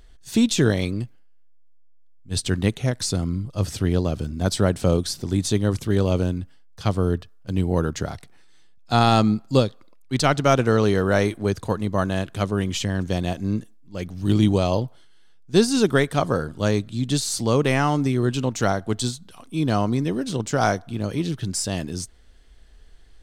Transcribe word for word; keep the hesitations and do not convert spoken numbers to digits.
featuring Mister Nick Hexum of three eleven. That's right, folks. The lead singer of three eleven covered a New Order track. Um, look, we talked about it earlier, right? With Courtney Barnett covering Sharon Van Etten, like really well. This is a great cover. Like, you just slow down the original track, which is, you know, I mean, the original track, you know, Age of Consent is